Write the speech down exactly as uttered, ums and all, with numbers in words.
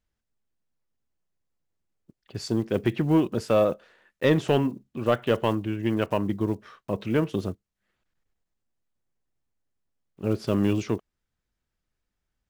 Kesinlikle. Peki bu mesela en son rock yapan, düzgün yapan bir grup hatırlıyor musun sen? Evet, sen Muse'u çok...